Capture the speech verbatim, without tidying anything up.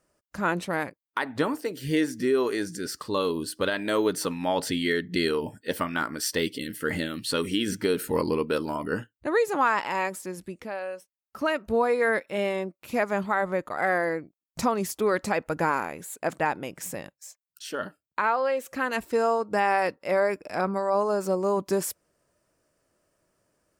contract? I don't think his deal is disclosed, but I know it's a multi-year deal, if I'm not mistaken, for him. So he's good for a little bit longer. The reason why I asked is because Clint Boyer and Kevin Harvick are Tony Stewart type of guys, if that makes sense. Sure. I always kind of feel that Aric Almirola is a little dis